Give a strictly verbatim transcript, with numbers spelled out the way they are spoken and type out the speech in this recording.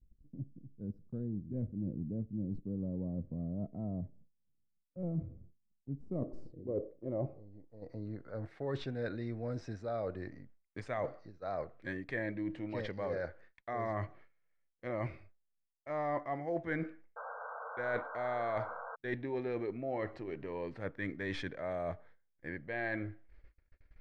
That's crazy. Definitely, definitely spread like wildfire. Uh, uh, it sucks, but you know. And you, and you unfortunately, once it's out, it, it's out. It's out, and you can't do too much about yeah. it. Uh, you know, uh, I'm hoping that uh they do a little bit more to it, though. I think they should uh maybe ban